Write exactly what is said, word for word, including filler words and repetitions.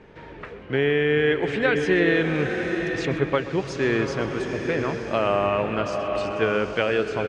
Mais au final, c'est si on fait pas le tour, c'est un peu ce qu'on fait, non? euh, On a cette petite euh, période sans